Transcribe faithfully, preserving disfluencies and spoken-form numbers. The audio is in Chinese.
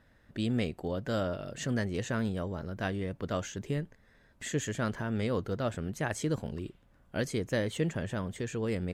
比美国的圣诞节上映要晚了大约不到十天。事实上它没有得到什么假期的红利，而且在宣传上确实我也没